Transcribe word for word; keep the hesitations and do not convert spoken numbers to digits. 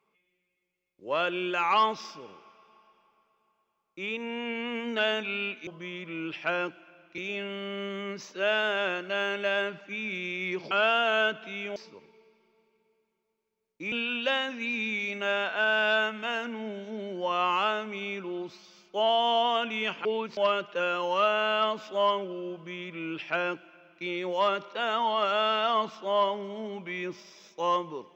والعصر إن الإنسان بالحق إنسان لفي خسر الذين آمنوا وعملوا الصالحات وتواصوا بالحق وتواصوا بالصبر